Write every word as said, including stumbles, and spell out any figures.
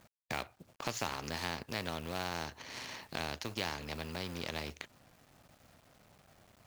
ครับข้อสามนะฮะแน่นอนว่าเอ่อทุกอย่างเนี่ยมันไม่มีอะไร